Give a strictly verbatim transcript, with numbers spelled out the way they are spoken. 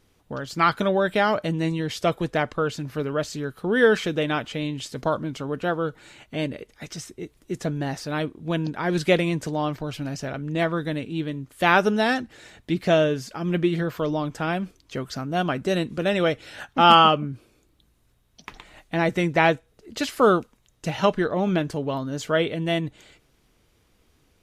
where it's not going to work out, and then you're stuck with that person for the rest of your career should they not change departments or whichever. And it, I just it, it's a mess. And I when I was getting into law enforcement, I said I'm never going to even fathom that because I'm going to be here for a long time. Joke's on them, I didn't. But anyway, um, and I think that just for to help your own mental wellness, right? And then